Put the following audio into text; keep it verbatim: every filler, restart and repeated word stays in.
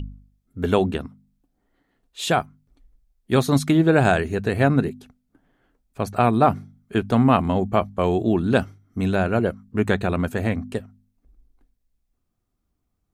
Bloggen. Tja! Jag som skriver det här heter Henrik. Fast alla, utom mamma och pappa och Olle, min lärare, brukar kalla mig för Henke.